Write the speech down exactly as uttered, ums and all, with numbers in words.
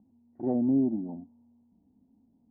remedium.